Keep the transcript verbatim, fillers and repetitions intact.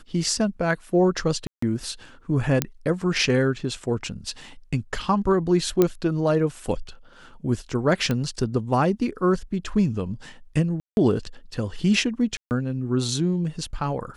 he sent back four trusty youths who had ever shared his fortunes, incomparably swift and light of foot, with directions to divide the earth between them and rule it till he should return and resume his power.